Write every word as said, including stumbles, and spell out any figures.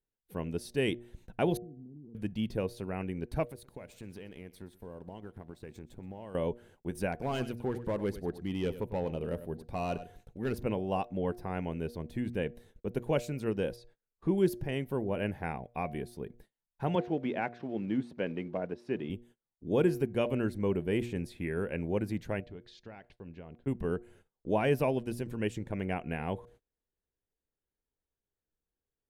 from the state. I will the details surrounding the toughest questions and answers for our longer conversation tomorrow with Zach Lyons, of course, Broadway Sports Media, Football and Other F Words pod. We're going to spend a lot more time on this on Tuesday, but the questions are this. Who is paying for what and how, obviously? How much will be actual new spending by the city? What is the governor's motivations here, and what is he trying to extract from John Cooper? Why is all of this information coming out now?